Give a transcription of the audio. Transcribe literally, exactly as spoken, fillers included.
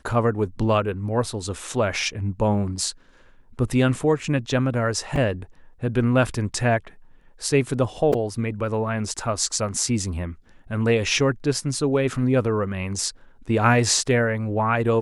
covered with blood and morsels of flesh and bones. But the unfortunate Jemadar's head had been left intact, save for the holes made by the lion's tusks on seizing him, and lay a short distance away from the other remains, the eyes staring wide open